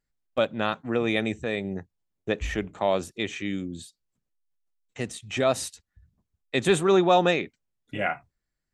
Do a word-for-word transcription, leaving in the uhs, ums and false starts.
but not really anything that should cause issues. It's just, it's just really well made. Yeah.